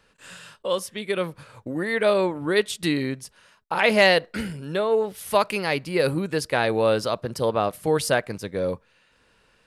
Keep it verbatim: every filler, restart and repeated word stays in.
Well, speaking of weirdo rich dudes, I had no fucking idea who this guy was up until about four seconds ago.